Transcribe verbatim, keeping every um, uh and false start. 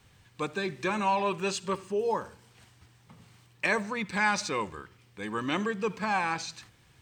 But they've done all of this before. Every Passover, they remembered the past,